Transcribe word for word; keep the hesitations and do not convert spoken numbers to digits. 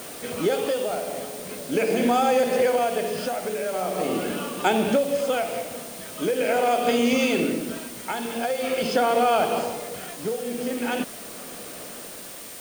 يقظة لحماية إرادة الشعب العراقي، أن تفصح للعراقيين عن أي إشارات يمكن أن